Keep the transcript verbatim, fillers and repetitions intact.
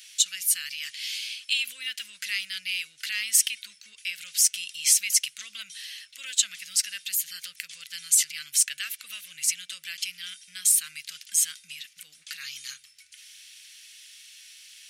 Švajcarija. I vojната во Украина не е украински, туку европски и светски проблем, порача македонската председателка Гордана Силјановска-Давкова во незиното обраќање на самитот за мир во Украина.